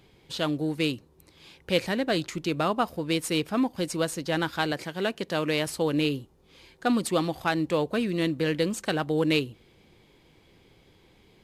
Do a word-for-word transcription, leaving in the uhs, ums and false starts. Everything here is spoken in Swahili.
Shanguve. Phetla le baithuti bao ba gobetse fa mokgweetsi wa sejanaga latlhegelwa ke taolo ya sone ka motsi wa mogwanto kwa Union Buildings ka Labone.